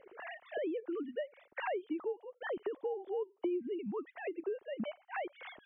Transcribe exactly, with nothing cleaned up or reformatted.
最悪の時代、回避方法、対処方法っていうふうに持ち替えてくださいね。はい。